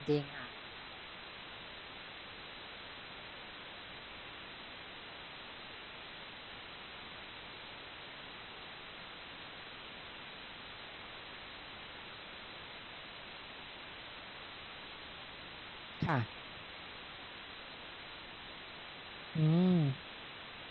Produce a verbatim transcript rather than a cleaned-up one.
จริงค่ะค่ะอืม